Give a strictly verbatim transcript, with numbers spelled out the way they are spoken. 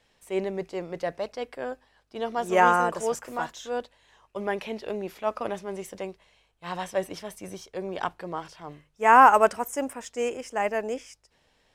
Szene mit, dem, mit der Bettdecke, die nochmal so ja, riesengroß gemacht wird. Und man kennt irgendwie Flocke und dass man sich so denkt, ja, was weiß ich, was die sich irgendwie abgemacht haben. Ja, aber trotzdem verstehe ich leider nicht,